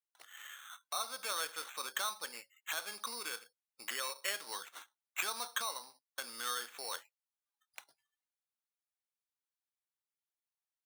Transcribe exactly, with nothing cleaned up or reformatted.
Other directors for the company have included Gail Edwards, Jill McCollum, and Murray Foy.